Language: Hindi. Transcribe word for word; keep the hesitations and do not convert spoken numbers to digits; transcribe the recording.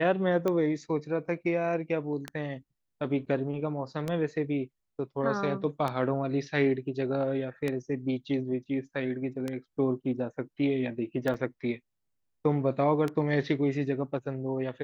यार मैं तो वही सोच रहा था कि यार क्या बोलते हैं, अभी गर्मी का मौसम है वैसे भी, तो थोड़ा सा या हाँ। तो पहाड़ों वाली साइड की जगह या फिर ऐसे बीचेस बीचेस साइड की जगह एक्सप्लोर की जा सकती है या देखी जा सकती है। तुम बताओ अगर तुम्हें ऐसी कोई सी जगह पसंद हो या फिर